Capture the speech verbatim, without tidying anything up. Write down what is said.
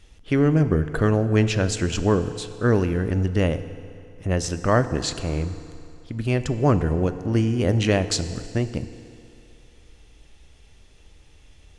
He remembered Colonel Winchester's words earlier in the day, and as the darkness came, he began to wonder what Lee and Jackson were thinking.